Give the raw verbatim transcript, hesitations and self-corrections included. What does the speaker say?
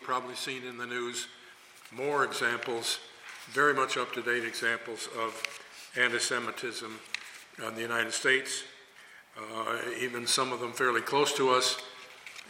Probably seen in the news more examples, very much up-to-date examples of anti-Semitism in the United States, uh, even some of them fairly close to us.